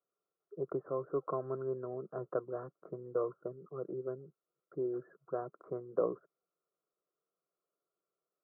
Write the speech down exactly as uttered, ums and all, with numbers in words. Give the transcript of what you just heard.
It is also commonly known as the black-chinned dolphin or even Peale's black-chinned dolphin.